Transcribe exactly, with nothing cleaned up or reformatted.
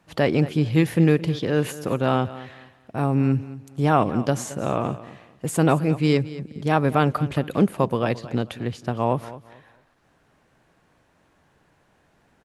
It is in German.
ob da irgendwie Hilfe nötig ist oder ähm, ja, und das äh, ist dann auch irgendwie, ja, wir waren komplett unvorbereitet natürlich darauf.